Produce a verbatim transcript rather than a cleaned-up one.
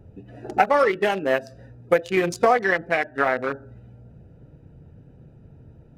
I've already done this, but you install your Impact driver,